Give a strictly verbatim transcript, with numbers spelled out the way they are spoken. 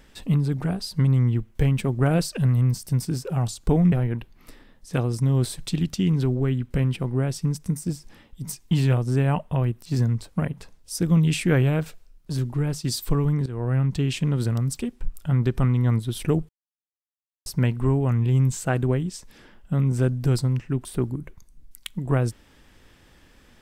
in the grass, meaning you paint your grass and instances are spawned period. There is no subtlety in the way you paint your grass instances. It's either there or it isn't, right? Second issue I have, the grass is following the orientation of the landscape, and depending on the slope, it may grow and lean sideways, and that doesn't look so good. Grass